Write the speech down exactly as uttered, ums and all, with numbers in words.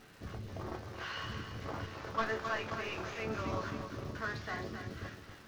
what it's like being single person.